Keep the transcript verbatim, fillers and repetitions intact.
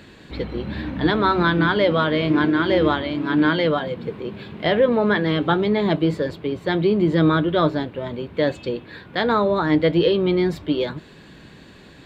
ဖြစ်သည်အနက်မှာငါနားလဲပါတယ်ငါနားလဲပါတယ်ငါနားလဲပါတယ်ဖြစ်သည် every moment နဲ့ permanent happy space seventeen December twenty twenty Thursday ten hours and thirty-eight minutes p m